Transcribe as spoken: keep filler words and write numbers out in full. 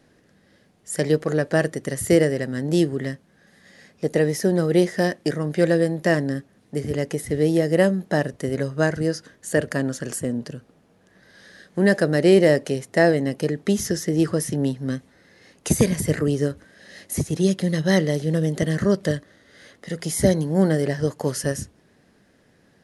Salió por la parte trasera de la mandíbula, le atravesó una oreja y rompió la ventana desde la que se veía gran parte de los barrios cercanos al centro. Una camarera que estaba en aquel piso se dijo a sí misma: ¿qué será ese ruido? Se diría que una bala y una ventana rota, pero quizá ninguna de las dos cosas.